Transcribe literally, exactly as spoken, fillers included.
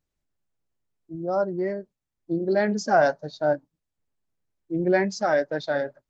यार ये इंग्लैंड से आया था शायद। इंग्लैंड से आया था शायद।